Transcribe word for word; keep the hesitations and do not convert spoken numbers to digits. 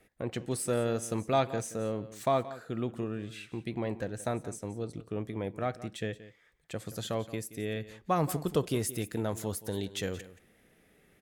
a început să, să-mi placă, să fac lucruri un pic mai interesante, să învăț lucruri un pic mai practice. Deci a fost așa o chestie... Ba, am făcut o chestie când am fost în liceu.